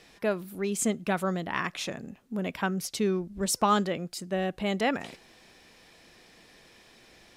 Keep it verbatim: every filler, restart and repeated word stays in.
of recent government action when it comes to responding to the pandemic?